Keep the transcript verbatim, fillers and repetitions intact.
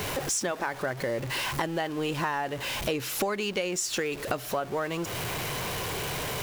snowpack record. And then we had a forty-day streak of flood warnings.